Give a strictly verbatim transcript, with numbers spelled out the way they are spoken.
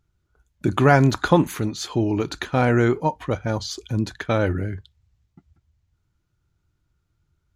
The Grand Conference Hall at Cairo Opera House and Cairo.